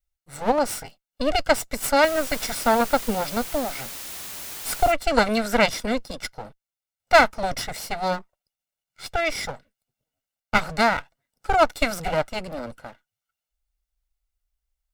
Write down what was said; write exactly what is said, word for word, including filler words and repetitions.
Волосы Ирика специально зачесала как можно туже. Скрутила в невзрачную кичку. Так лучше всего. Что еще? Ах да, кроткий взгляд ягненка.